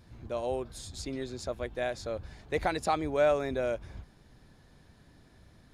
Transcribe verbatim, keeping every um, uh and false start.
the old seniors and stuff like that. So they kind of taught me well, and uh,